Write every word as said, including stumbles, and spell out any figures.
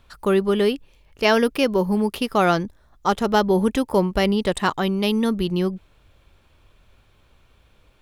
কৰিবলৈ তেওঁলোকে বহুমুখীকৰণ অথবা বহুতো কোম্পানী তথা অন্যান্য বিনিয়োগ